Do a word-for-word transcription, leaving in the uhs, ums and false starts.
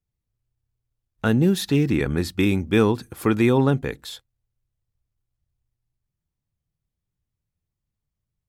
A new stadium is being built for the Olympics.